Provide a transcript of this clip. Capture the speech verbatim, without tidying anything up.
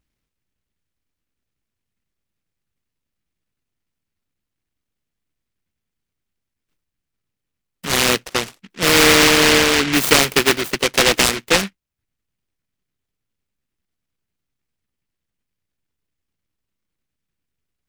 Ah, ecco. E dici anche che ti si toccava tanto?